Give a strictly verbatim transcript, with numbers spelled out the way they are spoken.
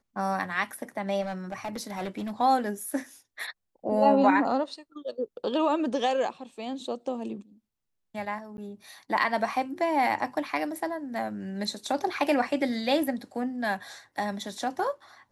اه انا عكسك تماما، ما بحبش الهالوبينو خالص. لا ما وبع... اعرفش اكل غير غير وانا متغرق حرفيا شطه وهالبين. يا لهوي. لا انا بحب اكل حاجه مثلا مشطشطه، الحاجه الوحيده اللي لازم تكون آه، مشطشطه